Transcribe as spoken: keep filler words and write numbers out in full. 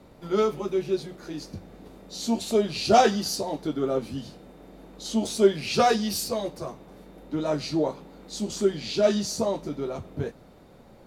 L'œuvre de Jésus-Christ, source jaillissante de la vie, source jaillissante de la joie, source jaillissante de la paix.